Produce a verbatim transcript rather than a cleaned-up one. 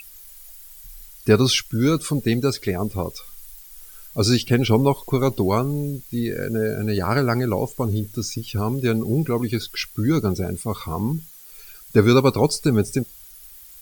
der das spürt, von dem, der es gelernt hat. Also ich kenne schon noch Kuratoren, die eine, eine jahrelange Laufbahn hinter sich haben, die ein unglaubliches Gespür ganz einfach haben. Der wird aber trotzdem, wenn du dem